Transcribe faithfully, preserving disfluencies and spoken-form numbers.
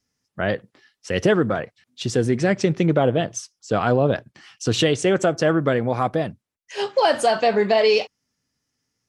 right? Say it to everybody. She says the exact same thing about events. So I love it. So Shay, say what's up to everybody and we'll hop in. What's up, everybody?